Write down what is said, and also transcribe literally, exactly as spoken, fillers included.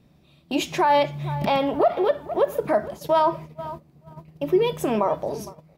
You should try it. And what what what's the purpose? Well, if we make some marbles,